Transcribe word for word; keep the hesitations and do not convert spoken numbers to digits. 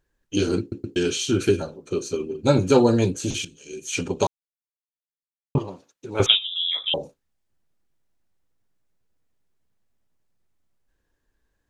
也很也是非常有特色的。那你在外面其实也吃不到。嗯，因为